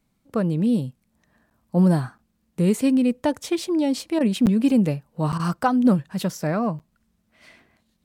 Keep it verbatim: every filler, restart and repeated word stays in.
번님이 어머나 내 생일이 딱 칠십 년 십이월 이십육일인데 와 깜놀 하셨어요.